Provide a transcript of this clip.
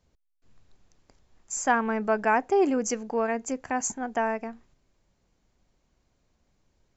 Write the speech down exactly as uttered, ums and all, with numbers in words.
самые богатые люди в городе краснодаре